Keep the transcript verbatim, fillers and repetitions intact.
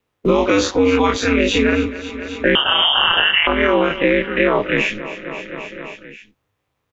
Locus Coast, Watson, Michigan. On your day-to-day operation.